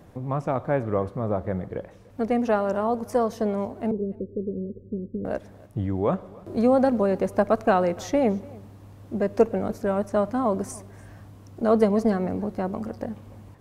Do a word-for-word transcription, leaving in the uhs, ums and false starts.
Mazāk aizbrauks, mazāk emigrēs. Nu, diemžēl ar algu celšanu emigrācijas nevar. Jo? Jo darbojoties tāpat kā līdz šīm, bet turpinot strauji celt algas, daudziem uzņēmumiem būtu jābankrotē.